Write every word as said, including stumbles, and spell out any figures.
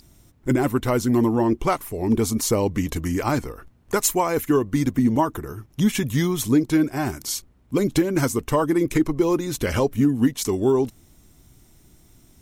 And advertising on the wrong platform doesn't sell B two B either. That's why if you're a B two B marketer, you should use LinkedIn Ads. LinkedIn has the targeting capabilities to help you reach the world.